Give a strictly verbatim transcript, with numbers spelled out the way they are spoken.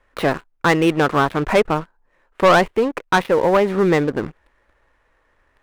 I need not write on paper, for I think I shall always remember them.